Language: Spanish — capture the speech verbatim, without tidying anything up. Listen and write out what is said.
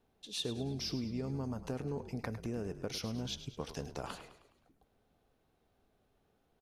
según su idioma materno en cantidad de personas y porcentaje.